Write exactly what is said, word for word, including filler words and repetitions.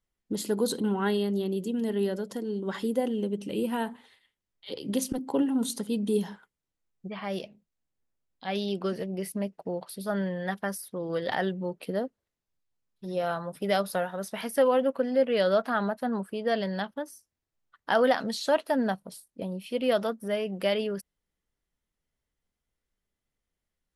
مش لجزء معين. يعني دي من الرياضات الوحيدة اللي بتلاقيها جسمك كله مستفيد بيها. دي حقيقة. اي جزء في جسمك وخصوصا النفس والقلب وكده هي مفيدة اوي بصراحة. بس بحس برضه كل الرياضات عامة مفيدة للنفس، او لا مش شرط النفس، يعني في رياضات زي الجري